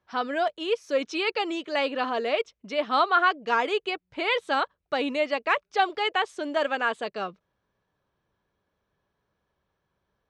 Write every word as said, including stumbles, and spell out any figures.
हमरो ई सोचिए कऽ नीक लागि रहल अछि जे हम अहाँक गाड़ीकेँ फेरसँ पहिने जकाँ चमकैत आ सुन्दर बना सकब।